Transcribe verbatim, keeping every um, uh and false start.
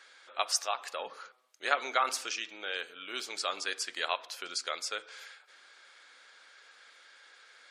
abstrakt auch. Wir haben ganz verschiedene Lösungsansätze gehabt für das Ganze.